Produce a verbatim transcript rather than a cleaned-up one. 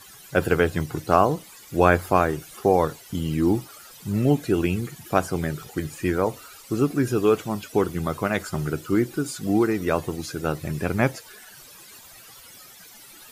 Através de um portal, Wi-Fi for E U, multilink, facilmente reconhecível, os utilizadores vão dispor de uma conexão gratuita, segura e de alta velocidade à internet,